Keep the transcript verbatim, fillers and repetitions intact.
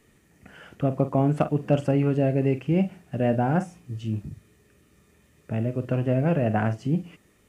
तो आपका कौन सा उत्तर सही हो जाएगा? देखिए रैदास जी, पहले का उत्तर हो जाएगा रैदास जी।